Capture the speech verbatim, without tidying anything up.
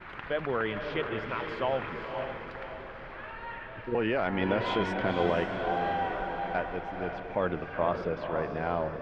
February and shit is not solved. Well, yeah, I mean, that's just kind of like, it's, it's part of the process right now.